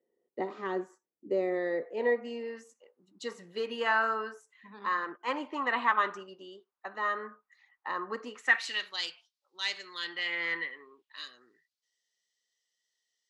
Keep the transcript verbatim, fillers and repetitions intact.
that has their interviews, just videos, mm-hmm. um, anything that I have on D V D of them, um, with the exception of like Live in London and um,